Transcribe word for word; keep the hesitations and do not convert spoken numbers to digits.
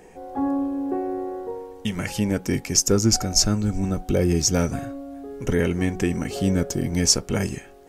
Imagínate que estás descansando en una playa aislada. Realmente imagínate en esa playa.